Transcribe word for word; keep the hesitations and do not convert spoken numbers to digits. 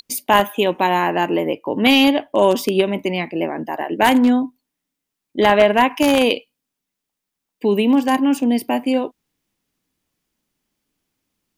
espacio para darle de comer o si yo me tenía que levantar al baño. La verdad que pudimos darnos un espacio